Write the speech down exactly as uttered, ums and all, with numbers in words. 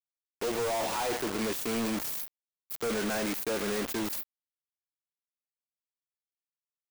Overall height of the machines, one hundred ninety-seven inches.